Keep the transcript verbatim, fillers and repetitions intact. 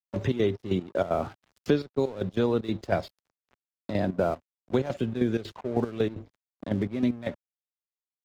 P A T, uh, Physical Agility Test. And uh, we have to do this quarterly, and beginning next